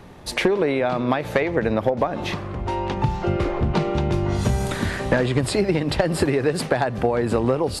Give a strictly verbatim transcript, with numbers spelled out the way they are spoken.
It's truly um, my favorite in the whole bunch. Now, as you can see, the intensity of this bad boy is a little